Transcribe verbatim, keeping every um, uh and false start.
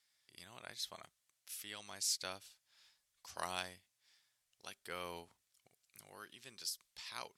you know what, I just want to feel my stuff, cry, let go, or even just pout